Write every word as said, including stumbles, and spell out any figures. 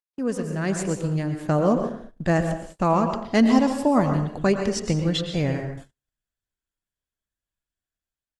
He was a nice-looking young fellow, Beth thought, and had a foreign and quite distinguished air.